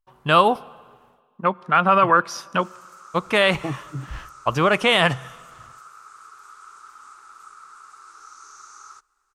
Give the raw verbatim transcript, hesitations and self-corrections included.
No? Nope, not how that works. Nope. Okay. I'll do what I can.